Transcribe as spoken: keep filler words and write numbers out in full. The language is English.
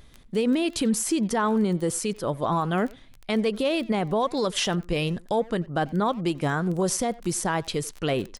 They made him sit down in the seat of honor, and again a bottle of champagne, opened but not begun, was set beside his plate.